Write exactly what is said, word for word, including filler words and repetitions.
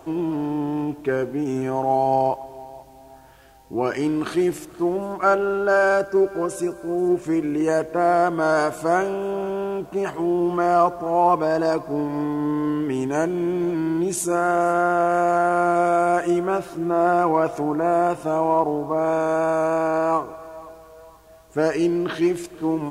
كبيرا وإن خفتم ألا تقسطوا في اليتامى فانكحوا ما طاب لكم من النساء مثنى وثلاث ورباع فإن خفتم